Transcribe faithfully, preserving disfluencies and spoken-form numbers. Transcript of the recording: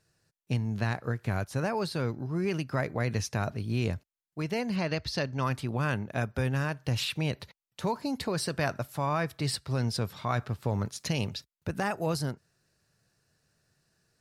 in that regard. So that was a really great way to start the year. We then had episode ninety-one, uh, Bernard Deschmidt, talking to us about the five disciplines of high-performance teams. But that wasn't